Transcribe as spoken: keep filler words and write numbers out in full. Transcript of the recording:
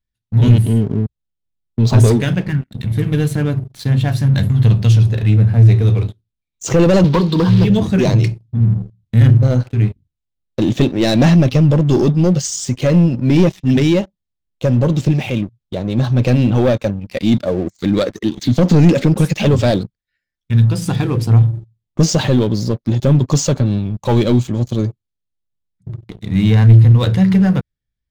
جولف. امم صعب بس قوي. الكلام ده كان الفيلم ده سنة مش عارف سنة ألفين وتلتاشر تقريبا، حاجة زي كده برضه. بس خلي بالك برضو مهما في مخرج يعني آه. الفيلم يعني مهما كان برضو قدمه، بس كان مية في المية كان برضو فيلم حلو يعني، مهما كان هو كان كئيب او في الوقت في الفتره دي الافلام كلها كانت حلوه فعلا. كان يعني القصه حلوه بصراحه، قصه حلوه بالظبط، الاهتمام بالقصه كان قوي قوي في الفتره دي يعني. كان وقتها كده